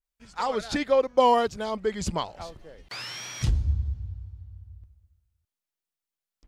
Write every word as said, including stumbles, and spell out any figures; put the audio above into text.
I was out. Chico the Barge, now I'm Biggie Smalls. Okay.